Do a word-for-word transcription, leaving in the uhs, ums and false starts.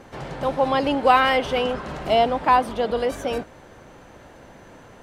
Então, como a linguagem, é, no caso de adolescentes,